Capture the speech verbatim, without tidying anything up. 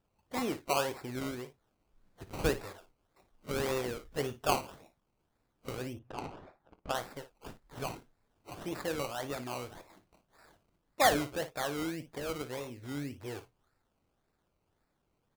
en Estados Unidos, etcétera. Eh, el café, rica, percepción, así se lo va a llamar la gente. País que está intervenido.